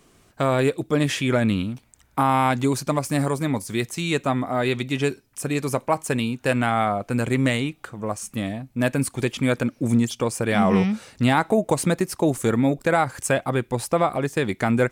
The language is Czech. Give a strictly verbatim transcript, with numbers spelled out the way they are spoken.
je úplně šílený a dějou se tam vlastně hrozně moc věcí, je tam, je vidět, že celý je to zaplacený, ten, ten remake vlastně, ne ten skutečný, ale ten uvnitř toho seriálu, mm-hmm. nějakou kosmetickou firmou, která chce, aby postava Alicia Vikander